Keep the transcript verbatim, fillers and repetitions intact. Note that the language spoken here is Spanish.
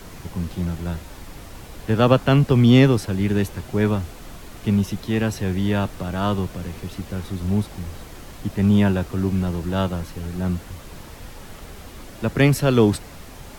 o con quién hablar. Le daba tanto miedo salir de esta cueva que ni siquiera se había parado para ejercitar sus músculos y tenía la columna doblada hacia adelante. La prensa lo